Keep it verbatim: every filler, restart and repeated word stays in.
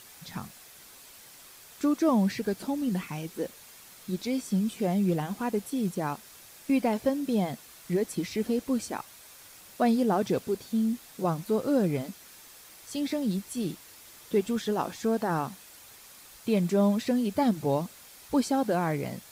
场。朱仲是个聪明的孩子，已知行权与兰花的计较，欲待分辨，惹起是非不小。万一老者不听，枉做恶人，心生一计，对朱石老说道：店中生意淡薄，不消得二人，